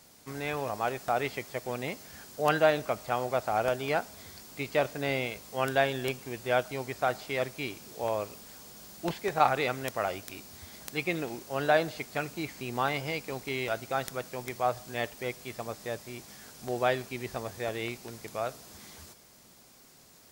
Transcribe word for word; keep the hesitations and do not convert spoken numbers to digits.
हमने और हमारे सारे शिक्षकों ने ऑनलाइन कक्षाओं का सहारा लिया। टीचर्स ने ऑनलाइन लिंक विद्यार्थियों के साथ शेयर की और उसके सहारे हमने पढ़ाई की। लेकिन ऑनलाइन शिक्षण की सीमाएं हैं, क्योंकि अधिकांश बच्चों के पास नेट पैक की समस्या थी, मोबाइल की भी समस्या रही उनके पास।